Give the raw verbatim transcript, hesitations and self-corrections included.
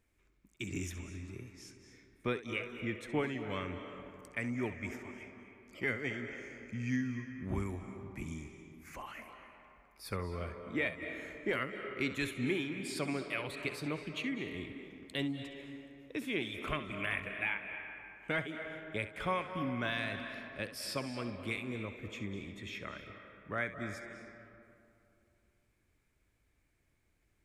It is what it is. But yeah, you're twenty-one and you'll be fine. You know what I mean? You will be fine. So uh, yeah, you know, it just means someone else gets an opportunity. And if you know, you can't be mad at that, right? You can't be mad at someone getting an opportunity to shine, right? Because